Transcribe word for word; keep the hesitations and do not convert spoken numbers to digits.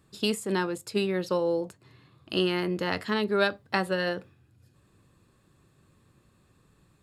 Houston, I was two years old, and uh, kind of grew up as a